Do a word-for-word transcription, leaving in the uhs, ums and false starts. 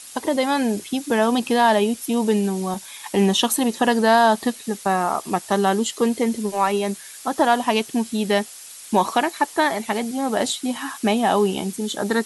فاكرة دايما في برامج كده على يوتيوب انه ان الشخص اللي بيتفرج ده طفل فما تطلعلوش كونتنت معين او تطلعله حاجات مفيدة. مؤخرا حتى الحاجات دي ما بقاش ليها حماية قوي، يعني انت مش قادرة